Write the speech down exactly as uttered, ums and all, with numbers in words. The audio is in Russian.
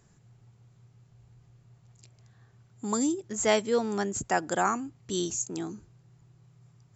мы зовем в инстаграм песню